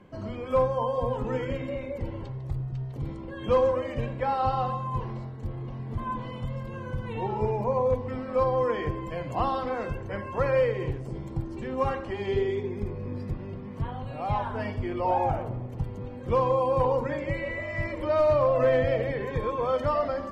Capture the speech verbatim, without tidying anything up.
Glory, glory to God. Oh, glory and honor and praise to our King. Oh, thank you, Lord. Glory, glory. We're gonna